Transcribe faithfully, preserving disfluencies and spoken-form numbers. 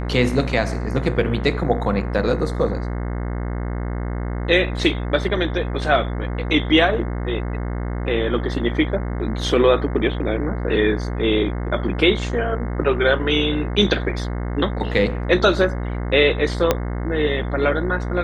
¿Qué es lo que hace? ¿Es lo que permite como conectar las dos cosas? Eh, sí, básicamente, o sea, A P I, eh, eh, lo que significa, solo dato curioso, nada más, es eh, Application Programming Interface, ¿no? Ok. Entonces, eh, esto, eh, palabras más, palabras